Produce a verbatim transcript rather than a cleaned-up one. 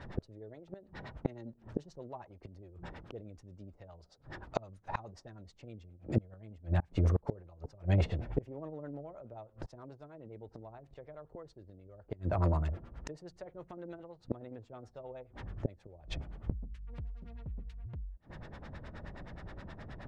to the arrangement, and there's just a lot you can do getting into the details of how the sound is changing in your arrangement after you've recorded all this automation. If you want to learn more about sound design in Ableton Live, check out our courses in New York and online. This is Techno Fundamentals. My name is John Selway. Thanks for watching.